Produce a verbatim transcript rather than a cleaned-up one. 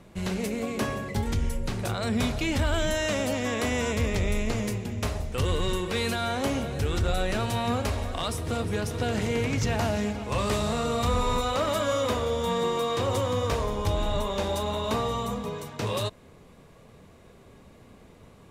କାହିଁକି ହାଏ ତୋ ବିନା ହୃଦୟ ମୋର ଅସ୍ତବ୍ୟସ୍ତ ହେଇଯାଏ। ଓ